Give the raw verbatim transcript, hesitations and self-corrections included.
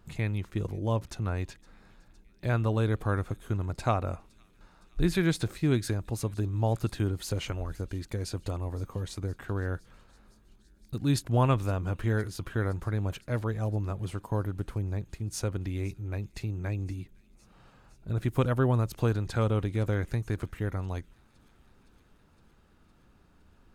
Can You Feel the Love Tonight, and the later part of Hakuna Matata. These are just a few examples of the multitude of session work that these guys have done over the course of their career. At least one of them appear, has appeared on pretty much every album that was recorded between nineteen seventy-eight and nineteen ninety. And if you put everyone that's played in Toto together, I think they've appeared on like